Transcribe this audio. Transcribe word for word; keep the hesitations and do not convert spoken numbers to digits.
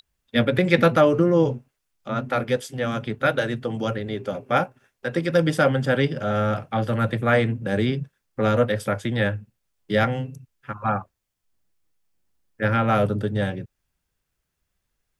Yang penting kita tahu dulu uh, target senyawa kita dari tumbuhan ini itu apa. Nanti kita bisa mencari uh, alternatif lain dari pelarut ekstraksinya yang halal, yang halal tentunya gitu.